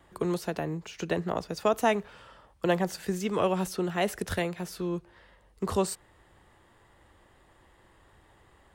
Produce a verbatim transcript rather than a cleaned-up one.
und musst halt deinen Studentenausweis vorzeigen. Und dann kannst du für sieben Euro hast du ein Heißgetränk, hast du ein Croissant.